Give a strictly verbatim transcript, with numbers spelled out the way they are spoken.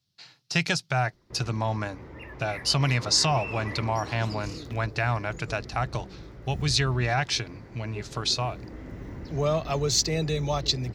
Take us back to the moment that so many of us saw when Damar Hamlin went down after that tackle. What was your reaction when you first saw it? Well, I was standing watching the